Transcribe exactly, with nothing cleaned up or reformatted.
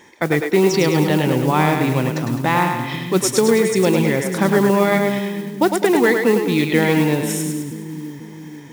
Are there things we haven't done in a while that you want to come back? What stories do you want to hear us cover more? What's been working for you during this